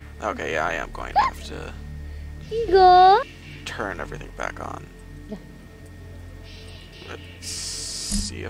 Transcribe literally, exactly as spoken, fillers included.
Okay, yeah, I am going to have to Go. turn everything back on. Let's see if